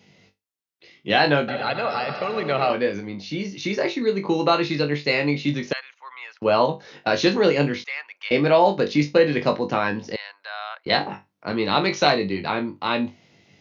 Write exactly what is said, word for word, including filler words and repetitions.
Yeah, no, dude, I know I totally know how it is. I mean, she's she's actually really cool about it, she's understanding, she's excited for me as well. Uh, she doesn't really understand the game at all, but she's played it a couple times, and, uh, yeah. I mean, I'm excited, dude. I'm I'm